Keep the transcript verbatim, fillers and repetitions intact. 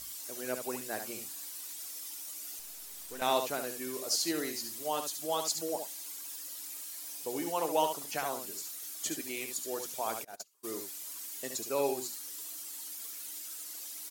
and we ended up winning that game. We're now trying to do a series. He wants, wants more. But we want to welcome challenges to the Game Sports Podcast crew and to those